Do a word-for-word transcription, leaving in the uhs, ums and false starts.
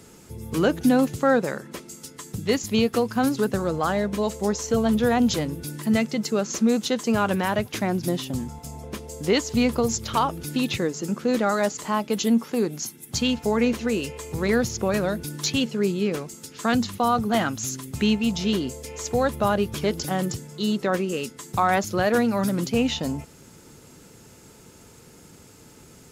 Look no further. This vehicle comes with a reliable four-cylinder engine, connected to a smooth-shifting automatic transmission. This vehicle's top features include R S package includes T forty-three, rear spoiler, T three U, front fog lamps, B V G, sport body kit and E thirty-eight, R S lettering ornamentation.